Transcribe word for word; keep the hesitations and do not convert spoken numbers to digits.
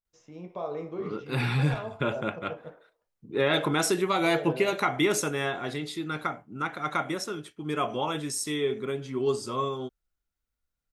Sim, falei em dois dias. Não, cara. É, começa devagar, é porque a É, cabeça, né? A gente, na, ca- na ca- a cabeça, tipo, Mirabola é de ser grandiosão,